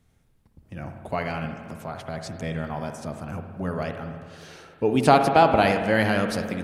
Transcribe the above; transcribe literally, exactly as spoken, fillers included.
you know, Qui-Gon and the flashbacks and Vader and all that stuff. And I hope we're right on what we talked about, but I have very high hopes. I think